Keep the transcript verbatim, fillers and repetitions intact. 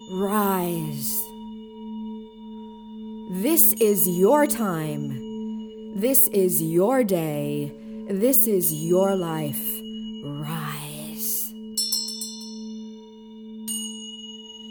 Rise. This is your time. This is your day. This is your life. Rise.